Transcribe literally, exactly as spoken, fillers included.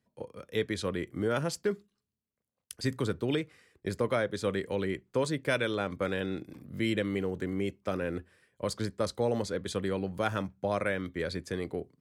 episodi myöhästy. Sitten kun se tuli, niin se toka episodi oli tosi kädenlämpöinen, viiden minuutin mittainen. Olisiko sitten taas kolmas episodi ollut vähän parempi ja sitten se niinku